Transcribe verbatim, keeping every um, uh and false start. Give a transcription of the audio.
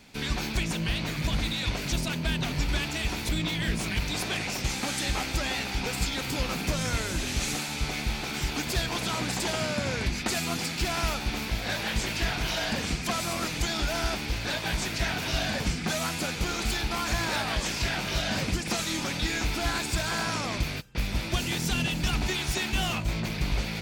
Face it, man, you're fucking ill. Just like Mad Dog, leave bad taste between your ears and empty space. One day, my friend, let's see your pull a bird. The tables always turn. Ten bucks a cup, and venture capitalists. Five more to fill it up, and venture capitalists. No, I've done booze in my house, and venture capitalists. Piss on you when you pass out. When you decided nothing's enough.